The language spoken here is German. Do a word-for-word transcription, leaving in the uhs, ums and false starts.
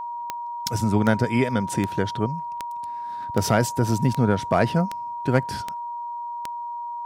ist ein sogenannter E M M C-Flash drin. Das heißt, das ist nicht nur der Speicher direkt